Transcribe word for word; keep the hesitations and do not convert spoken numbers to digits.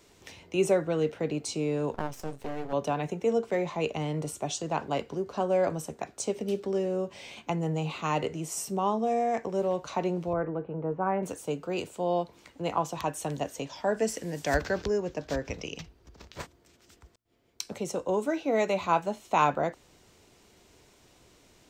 These are really pretty too, also very well done. I think they look very high end, especially that light blue color, almost like that Tiffany blue. And then they had these smaller little cutting board looking designs that say Grateful. And they also had some that say Harvest in the darker blue with the burgundy. Okay, so over here they have the fabric.